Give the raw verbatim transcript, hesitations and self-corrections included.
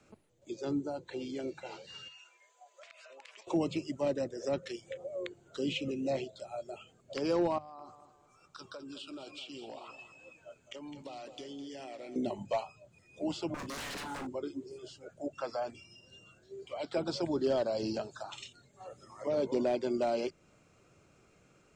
idan za ka yi yanka ko wata ibada da za ka yi ka yi shi lillahi ta'ala. Da yawa kakan ji suna cewa in ba dan yaran nan ba ko saboda yaran nan bari in su ko kaza ne, to ai kaga saboda yara ya yanka baya da ladan laye